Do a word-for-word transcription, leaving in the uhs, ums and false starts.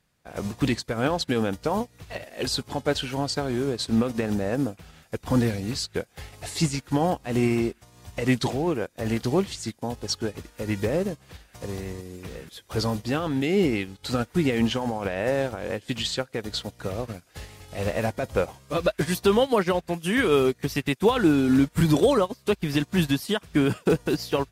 a beaucoup d'expérience, mais en même temps, elle se prend pas toujours en sérieux, elle se moque d'elle-même, elle prend des risques. Physiquement, elle est, elle est drôle, elle est drôle physiquement parce qu'elle elle est belle, elle, est, elle se présente bien, mais tout d'un coup, il y a une jambe en l'air, elle, elle fait du cirque avec son corps. Elle, elle a pas peur. Ah bah justement, moi j'ai entendu euh, que c'était toi le, le plus drôle, hein. C'est toi qui faisais le plus de cirque euh, sur le